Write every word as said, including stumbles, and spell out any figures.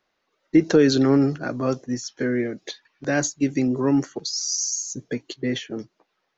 Little is known about this period, thus giving room for speculation.